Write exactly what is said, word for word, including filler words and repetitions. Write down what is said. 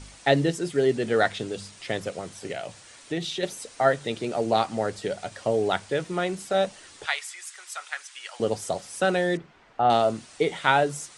And this is really the direction this transit wants to go. This shifts our thinking a lot more to a collective mindset. Pisces can sometimes be a little self-centered. Um, it has